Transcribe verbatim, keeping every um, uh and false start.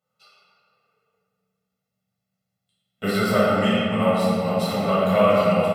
This has happened to me when I was when I was coming out of college and I was